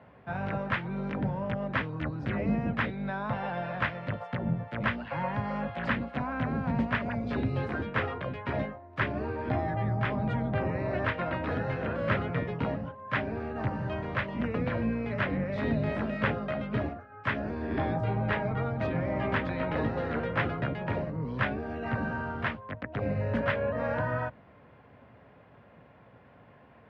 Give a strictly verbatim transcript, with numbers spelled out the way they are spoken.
How you want those empty nights? You'll have to find Jesus together. Everyone together. Yeah, it's a never-changing world.